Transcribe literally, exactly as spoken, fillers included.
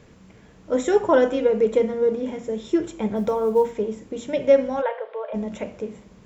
a show quality rabbit generally has a huge and adorable face which make them more likeable and attractive